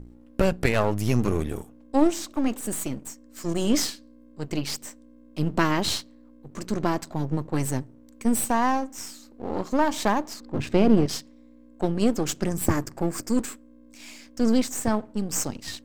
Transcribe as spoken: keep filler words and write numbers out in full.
Papel de embrulho. Hoje, como é que se sente? Feliz ou triste? Em paz ou perturbado com alguma coisa? Cansado ou relaxado com as férias? Com medo ou esperançado com o futuro? Tudo isto são emoções.